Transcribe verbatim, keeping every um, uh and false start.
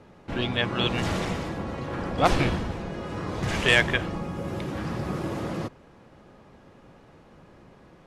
Wegen der blöden Waffenstärke.